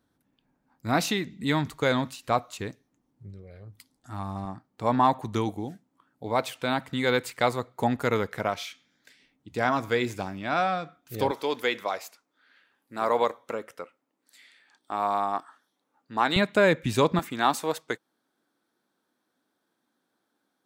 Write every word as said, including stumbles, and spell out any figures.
Знаеш ли, имам тук едно цитатче. Добре. А, това е малко дълго, обаче от една книга, дето се казва Conquer the Crash. И тя има две издания, второто от две хиляди и двадесета на Робърт Пректър. А, манията е епизод на финансова спекулация.